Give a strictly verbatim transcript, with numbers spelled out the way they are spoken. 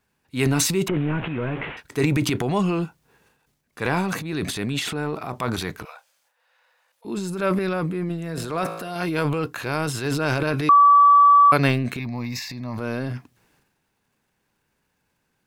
Je na světě nějaký lék, který by ti pomohl? Král chvíli přemýšlel a pak řekl. Uzdravila by mě zlatá jablka ze zahrady panenky mojí synové.